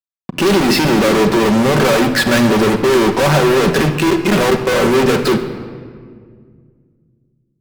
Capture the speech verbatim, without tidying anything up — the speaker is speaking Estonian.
Kelly Sildaru toob Norra X-mängudel koju kahe uue triki ja laupäeval võidetud